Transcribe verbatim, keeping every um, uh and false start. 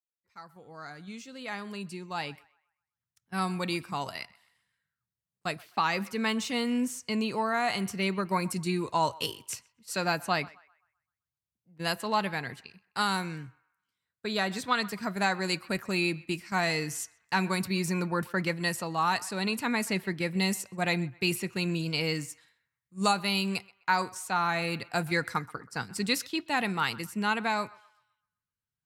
powerful aura. Usually I only do like, um, what do you call it? Like five dimensions in the aura. And today we're going to do all eight. So that's like, that's a lot of energy. Um, but yeah, I just wanted to cover that really quickly because I'm going to be using the word forgiveness a lot. So anytime I say forgiveness, what I basically mean is loving outside of your comfort zone. So just keep that in mind. It's not about